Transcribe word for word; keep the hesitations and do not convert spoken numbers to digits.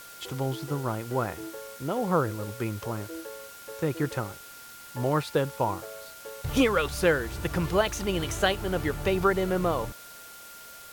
vegetables the right way. No hurry, little bean plant. Take your time. Morstead Farms. Hero Surge, the complexity and excitement of your favorite M M O.